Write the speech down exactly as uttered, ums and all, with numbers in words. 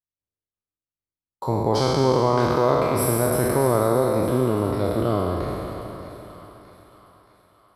Konposatu organikoak izendatzeko arauak dituen nomenklatura honek.